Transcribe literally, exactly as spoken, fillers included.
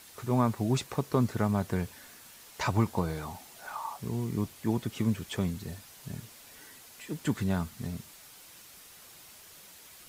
그동안 보고 싶었던 드라마들 다 볼 거예요. 야, 요, 요, 요것도 기분 좋죠, 이제. 네. 쭉쭉 그냥, 네.